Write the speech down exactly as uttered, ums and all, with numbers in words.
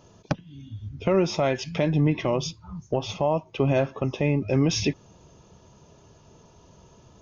Pherecydes' Pentemychos was thought to have contained a mystic